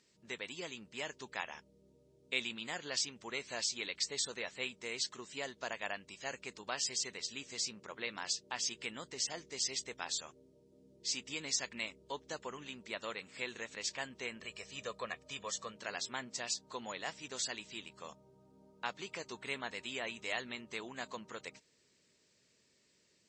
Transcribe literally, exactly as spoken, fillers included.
Debería limpiar tu cara. Eliminar las impurezas y el exceso de aceite es crucial para garantizar que tu base se deslice sin problemas, así que no te saltes este paso. Si tienes acné, opta por un limpiador en gel refrescante enriquecido con activos contra las manchas, como el ácido salicílico. Aplica tu crema de día, idealmente una con protección